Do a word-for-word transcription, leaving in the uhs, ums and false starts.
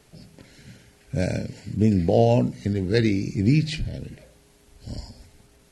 uh, being born in a very rich family.